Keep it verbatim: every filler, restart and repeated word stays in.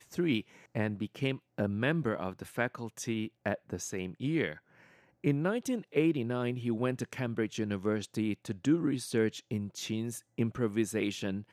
three and became a member of the faculty at the same year. In nineteen eighty-nine, he went to Cambridge University to do research in Qin's improvisation